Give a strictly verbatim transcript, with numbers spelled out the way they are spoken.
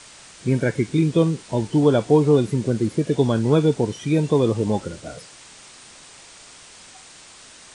mientras que Clinton obtuvo el apoyo del cincuenta y siete coma nueve por ciento de los demócratas.